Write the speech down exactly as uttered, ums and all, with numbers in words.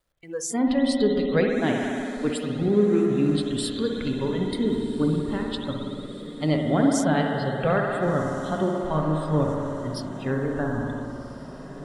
In the center stood the great knife, which the Boolooroo used to split people in two when he patched them, and at one side was a dark form huddled upon the floor and securely bound.